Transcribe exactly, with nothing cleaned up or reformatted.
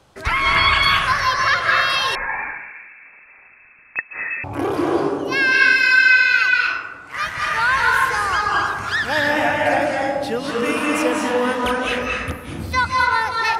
Chill the beans, everyone. Stop,